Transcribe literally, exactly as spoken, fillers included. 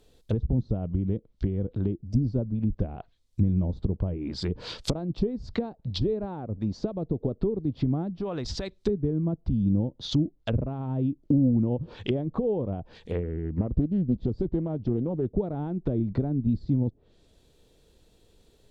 responsabile per le disabilità nel nostro paese. Francesca Gerardi, sabato quattordici maggio alle sette del mattino su Rai uno. E ancora eh, martedì diciassette maggio alle nove e quaranta il grandissimo